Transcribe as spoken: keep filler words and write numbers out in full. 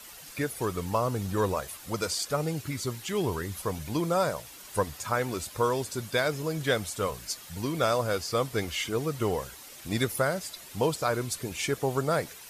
Gift for the mom in your life with a stunning piece of jewelry from Blue Nile. From timeless pearls to dazzling gemstones, Blue Nile has something she'll adore. Need it fast? Most items can ship overnight.